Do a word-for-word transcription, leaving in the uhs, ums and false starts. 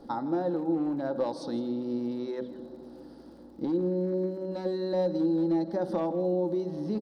يعملون بصير إن الذين كفروا بالذكر